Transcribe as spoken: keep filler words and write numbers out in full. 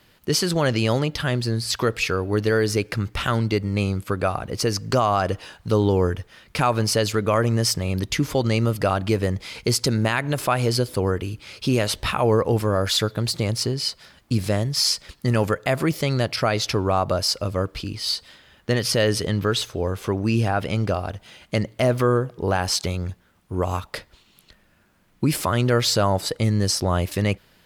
This is one of the only times in Scripture where there is a compounded name for God. It says God, the Lord. Calvin says regarding this name, the twofold name of God given is to magnify his authority. He has power over our circumstances, events, and over everything that tries to rob us of our peace. Then it says in verse four, for we have in God an everlasting rock. We find ourselves in this life in a